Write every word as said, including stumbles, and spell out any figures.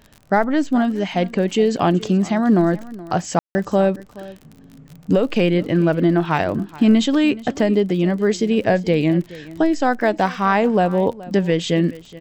Robert is one of the head coaches on Kingshammer North, a soccer club located in Lebanon, Ohio. He initially attended the University of Dayton, playing soccer at the high-level division